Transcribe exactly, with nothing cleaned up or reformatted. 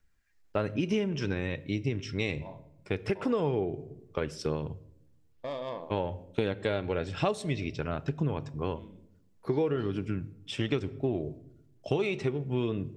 나는 이디엠 중에 이디엠 중에 어, 그 어, 테크노가 있어. 어, 어, 어, 그 약간 뭐라 하지? 하우스 뮤직 있잖아. 테크노 같은 거. 음, 그거를 요즘 좀 즐겨 듣고 거의 대부분